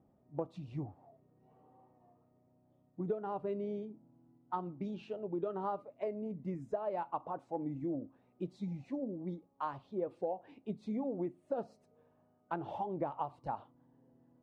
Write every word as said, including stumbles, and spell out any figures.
but you. We don't have any ambition. We don't have any desire apart from you. It's you we are here for. It's you we thirst and hunger after.